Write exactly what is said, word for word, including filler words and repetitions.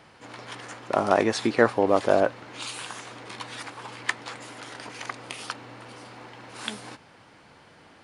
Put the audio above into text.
uh, I guess be careful about that.